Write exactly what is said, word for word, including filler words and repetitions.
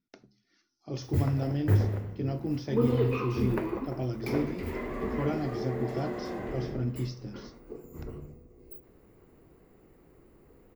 Els comandaments que no aconseguiren fugir cap a l'exili foren executats pels franquistes.